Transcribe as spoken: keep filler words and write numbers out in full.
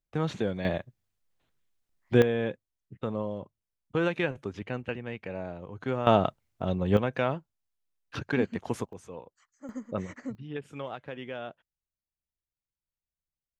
てましたよね。で、その、それだけだと時間足りないから、僕は、あの、夜中、隠れてこそこそ、あの、ビーエス の明かりが